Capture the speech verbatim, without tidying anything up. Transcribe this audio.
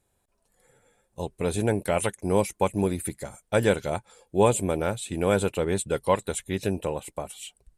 El present encàrrec no es pot modificar, allargar o esmenar si no és a través d'acord escrit entre les parts.